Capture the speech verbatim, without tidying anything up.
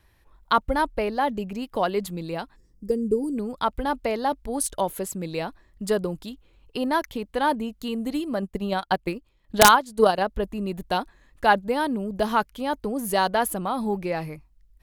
ਆਪਣਾ ਪਹਿਲਾ degree college ਮਿਲਿਆ, ਗੰਡੋਹ ਨੂੰ ਆਪਣਾ ਪਹਿਲਾ ਪੋਸਟ ਆਫ਼ਿਸ ਮਿਲਿਆ, ਜਦੋਂ ਕਿ ਇਨ੍ਹਾਂ ਖੇਤਰਾਂ ਦੀ ਕੇਂਦਰੀ ਮੰਤਰੀਆਂ ਅਤੇ ਰਾਜ ਦੁਆਰਾ ਪ੍ਰਤੀਨਿਧਤਾ ਕਰਦਿਆਂ ਨੂੰ ਦਹਾਕਿਆਂ ਤੋਂ ਜ਼ਿਆਦਾ ਸਮਾਂ ਹੋ ਗਿਆ ਹੈ।